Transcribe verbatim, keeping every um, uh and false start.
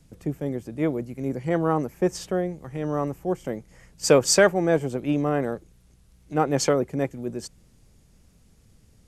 two fingers to deal with, you can either hammer on the fifth string or hammer on the fourth string. So several measures of E minor, not necessarily connected with this